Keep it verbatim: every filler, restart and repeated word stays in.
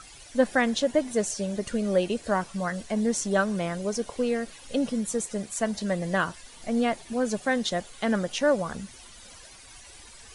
The friendship existing between Lady Throckmorton and this young man was a queer, inconsistent sentiment enough, and yet was a friendship, and a mature one.